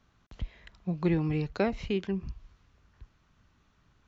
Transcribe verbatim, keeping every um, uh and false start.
угрюм река фильм